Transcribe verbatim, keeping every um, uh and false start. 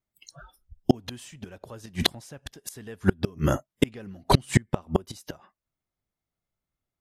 Au-dessus de la croisée du transept s'élève le dôme, également conçu par Bautista.